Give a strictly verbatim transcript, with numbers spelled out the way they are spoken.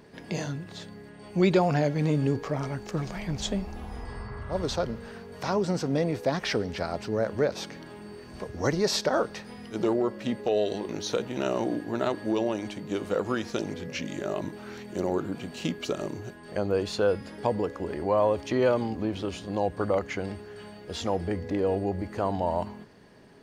And we don't have any new product for Lansing. All of a sudden, thousands of manufacturing jobs were at risk. But where do you start? There were people who said, you know, we're not willing to give everything to G M in order to keep them. And they said publicly, well, if G M leaves us with no production, it's no big deal. We'll become a